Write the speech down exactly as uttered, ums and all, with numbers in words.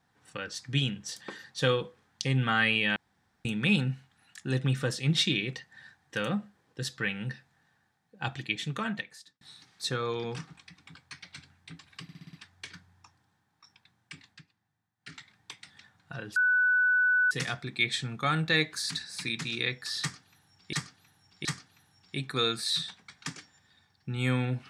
first beans. So in my uh, main, let me first initiate the, the Spring application context. So I'll say application context ctx equals new